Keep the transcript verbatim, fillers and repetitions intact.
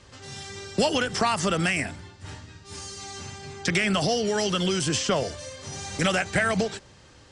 What would it profit a man to gain the whole world and lose his soul? You know that parable?